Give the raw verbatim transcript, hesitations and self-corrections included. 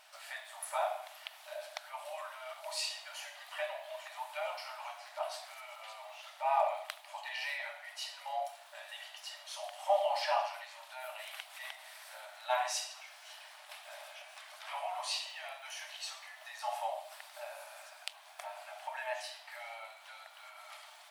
faites aux femmes. Euh, le rôle euh, aussi de ceux qui prennent en compte les auteurs, je le redis parce qu'on euh, ne peut pas euh, protéger euh, utilement euh, les victimes sans prendre en charge les auteurs et éviter euh, la récidive. Euh, le rôle aussi euh, de ceux qui s'occupent des enfants, euh, la, la problématique euh, de, de